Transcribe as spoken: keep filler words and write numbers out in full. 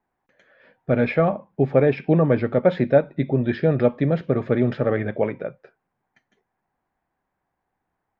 Per això, ofereix una major capacitat i condicions òptimes per oferir un servei de qualitat.